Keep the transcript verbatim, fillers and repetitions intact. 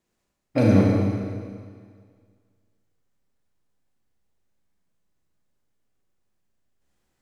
Hadi bakalım.